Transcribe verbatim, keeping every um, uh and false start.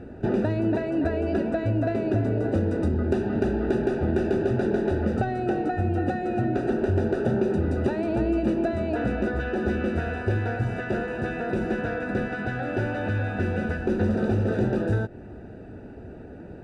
Bang, bang, bang, bang, bang. Bang, bang, bang. Bang, bang.